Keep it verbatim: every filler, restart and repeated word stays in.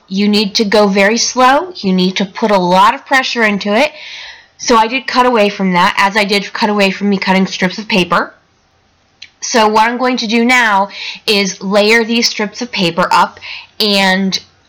you need to go very slow. You need to put a lot of pressure into it. So I did cut away from that, as I did cut away from me cutting strips of paper. So what I'm going to do now is layer these strips of paper up, and